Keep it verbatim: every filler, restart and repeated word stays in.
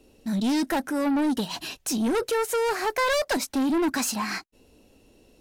の龍角思いで需要競争を図ろうとしているのかしら。